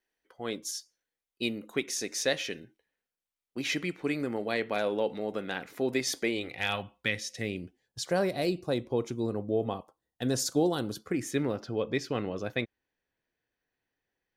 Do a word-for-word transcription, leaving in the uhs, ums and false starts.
points in quick succession, we should be putting them away by a lot more than that for this being our best team. Australia A played Portugal in a warm-up, and the scoreline was pretty similar to what this one was. I think